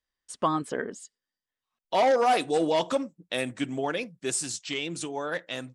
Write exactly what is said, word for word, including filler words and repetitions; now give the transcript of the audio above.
sponsors. All right. Well, welcome and good morning. This is James Orr, and